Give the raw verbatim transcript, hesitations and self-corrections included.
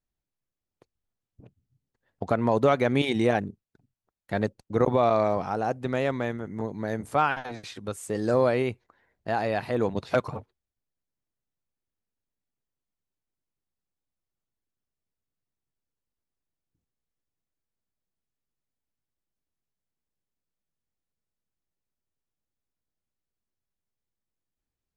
وكان موضوع جميل يعني. كانت تجربة على قد ما هي ما ما ما ينفعش، بس اللي هو ايه، لا هي حلوة مضحكة.